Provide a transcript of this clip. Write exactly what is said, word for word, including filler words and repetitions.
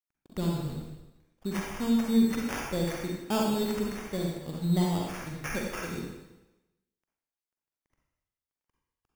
dominant, whose countenance expressed the utmost extent of malice and treachery.